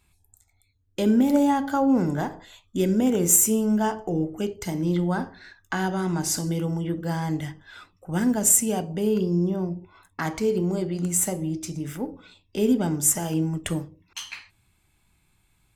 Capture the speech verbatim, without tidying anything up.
Emmere y'akawunga y'emmere esinga okwettanirwa ab'amasomero mu Uganda kubanga si ya bbeeyi nnyo ate erimu ebiriisa biyitirivu eri bamusaayi muto.